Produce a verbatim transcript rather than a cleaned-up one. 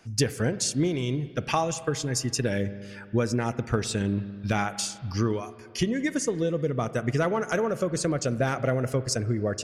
different, meaning the polished person I see today was not the person that grew up. Can you give us a little bit about that? Because I want I don't want to focus so much on that, but I want to focus on who you are today.